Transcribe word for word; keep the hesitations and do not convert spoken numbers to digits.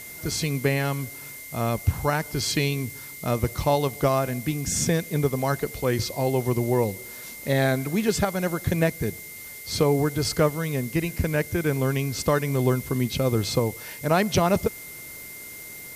practicing B A M, uh, practicing uh, the call of God, and being sent into the marketplace all over the world. And we just haven't ever connected. So we're discovering and getting connected and learning, starting to learn from each other. So, and I'm Jonathan.